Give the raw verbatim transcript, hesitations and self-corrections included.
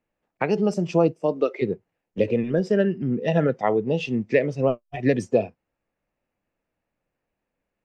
حاجات مثلا شويه فضه كده. لكن مثلا م- احنا ما اتعودناش ان تلاقي مثلا واحد لابس دهب.